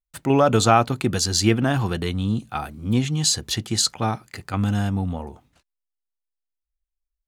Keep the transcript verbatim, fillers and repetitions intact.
Vplula do zátoky bez zjevného vedení a něžně se přitiskla ke kamennému molu.